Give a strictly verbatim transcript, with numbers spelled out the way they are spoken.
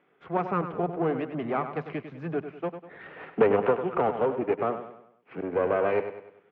soixante-trois virgule huit milliards. Qu'est-ce que tu dis de tout ça? Bien, ils ont perdu le contrôle des dépenses. La, la, la,